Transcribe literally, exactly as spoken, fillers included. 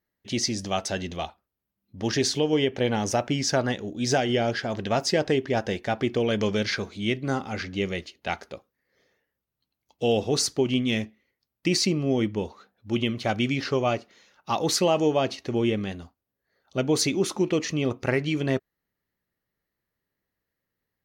tisícdvadsaťdva. Božie slovo je pre nás zapísané u Izaiáša v dvadsiatej piatej kapitole vo veršoch jeden až deväť takto. O Hospodine, Ty si môj Boh, budem ťa vyvyšovať a oslavovať Tvoje meno, lebo si uskutočnil predivné